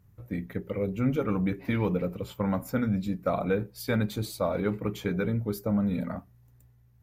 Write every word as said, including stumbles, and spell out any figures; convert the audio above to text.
che per raggiungere l'obiettivo della trasformazione digitale sia necessario procedere in questa maniera.